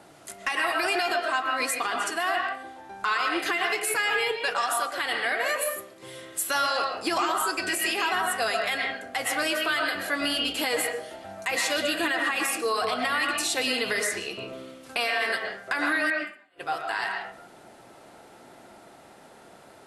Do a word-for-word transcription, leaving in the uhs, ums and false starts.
I don't really know the proper response to that. I'm kind of excited, but also kind of nervous. So you'll also get to see how that's going. And it's really fun for me because I showed you kind of high school, and now I get to show you university. And I'm really excited about that.